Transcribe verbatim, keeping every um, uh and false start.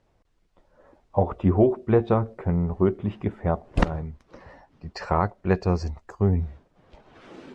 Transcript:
Auch die Hochblätter können rötlich gefärbt sein, die Tragblätter sind grün.